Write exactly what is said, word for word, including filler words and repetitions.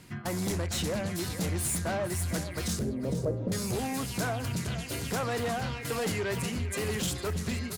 Они ночами перестались спать почти, но почему-то говорят твои родители, что ты